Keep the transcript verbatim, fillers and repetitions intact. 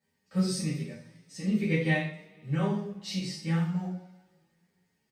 Cosa significa? Significa che non ci stiamo